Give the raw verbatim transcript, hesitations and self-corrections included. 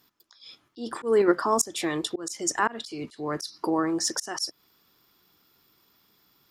Equally recalcitrant was his attitude towards Goring's successor.